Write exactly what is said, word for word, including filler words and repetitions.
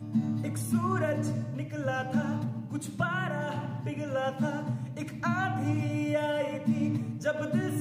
एक सूरज निकला था, कुछ पारा पिघला था, एक आंधी आई थी जब दिल